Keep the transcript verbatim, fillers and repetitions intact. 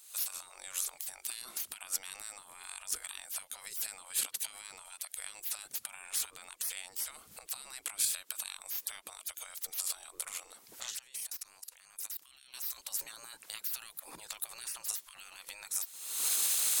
Sezon już zamknięty, spore zmiany, nowe rozegranie całkowite, nowe środkowe, nowe atakujące, spore ryszady na przyjęciu. No to najprościej pytając, czego pan oczekuje w tym sezonie od drużyny? Rzeczywiście są zmiany w zespole, ale są to zmiany jak co roku, nie tylko w naszym zespole, ale w innych zespołach.